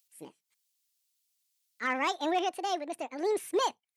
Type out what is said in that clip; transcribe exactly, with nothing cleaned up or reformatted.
Smith. All right, and we're here today with Mister Aleem Smith.